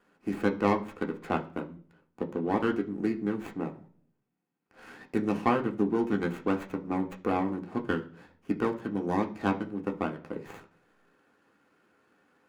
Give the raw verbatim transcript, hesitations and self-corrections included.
He said dogs could have tracked them, but the water didn't leave no smell. In the heart of the wilderness west of Mounts Brown and Hooker, he built him a log cabin with a fireplace.